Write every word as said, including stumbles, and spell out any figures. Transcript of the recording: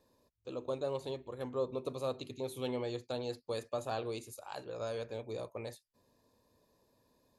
Te lo cuentan en un sueño, por ejemplo, ¿no te ha pasado a ti que tienes un sueño medio extraño y después pasa algo y dices, ah, es verdad, voy a tener cuidado con eso?